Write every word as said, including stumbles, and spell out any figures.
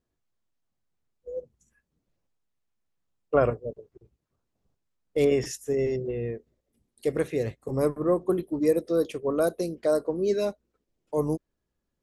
Claro, claro. Este, ¿qué prefieres? ¿Comer brócoli cubierto de chocolate en cada comida o nunca?